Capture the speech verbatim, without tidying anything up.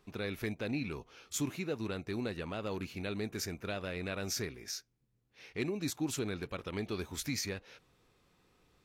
contra el fentanilo, surgida durante una llamada originalmente centrada en aranceles. En un discurso en el Departamento de Justicia,